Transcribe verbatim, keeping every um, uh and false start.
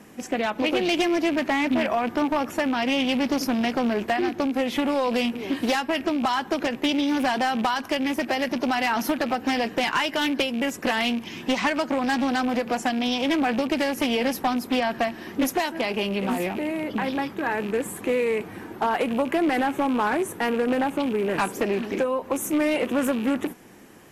करें आप। लेकिन लेकिन मुझे बताएं, फिर औरतों को अक्सर मारिए ये भी तो सुनने को मिलता है ना, तुम फिर शुरू हो गई, या फिर तुम बात तो करती नहीं हो ज्यादा, बात करने से पहले तो तुम्हारे आंसू टपकने लगते हैं, I can't take this crying, ये हर वक्त रोना धोना मुझे पसंद नहीं है। इन्हें मर्दों की तरफ से ये रिस्पॉन्स भी आता है, इस पर आप क्या कहेंगी Maria? I like to add this के एक बुक है men are from Mars and women are from Venus, तो उसमें इट वाज अ ब्यूटीफुल